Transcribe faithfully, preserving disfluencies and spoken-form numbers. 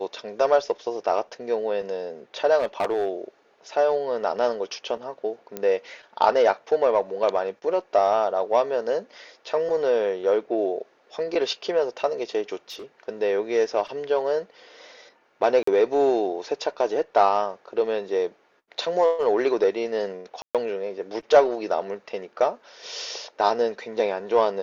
뭐 장담할 수 없어서 나 같은 경우에는 차량을 바로 사용은 안 하는 걸 추천하고, 근데 안에 약품을 막 뭔가 많이 뿌렸다라고 하면은 창문을 열고 환기를 시키면서 타는 게 제일 좋지. 근데 여기에서 함정은 만약에 외부 세차까지 했다 그러면 이제 창문을 올리고 내리는 과정 중에 이제 물자국이 남을 테니까 나는 굉장히 안 좋아하는